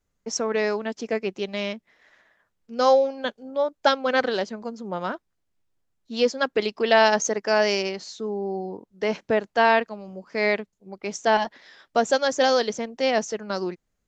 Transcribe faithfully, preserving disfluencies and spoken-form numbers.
Es sobre una chica que tiene no una no tan buena relación con su mamá. Y es una película acerca de su despertar como mujer, como que está pasando de ser adolescente a ser un adulto.